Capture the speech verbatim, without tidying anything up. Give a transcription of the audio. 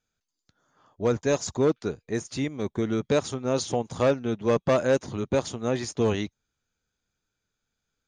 Walter Scott estime que le personnage central ne doit pas être le personnage historique.